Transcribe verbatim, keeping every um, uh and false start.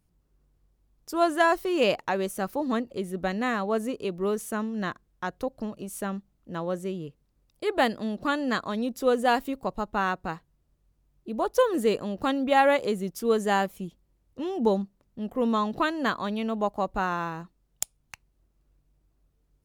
Tuwo Zafi yɛ awesafo hɔn edziban a wɔdze eburow-sam na atoko isiam na wɔdze yɛ. Ebɛn nkwan na ɔnye Tuwo Zafi kɔ papaapa. Ibotum dze nkwan biara edzi Tuwo Zafi, mbom nkuruma nkwan na ɔnye no bɔkɔ paa.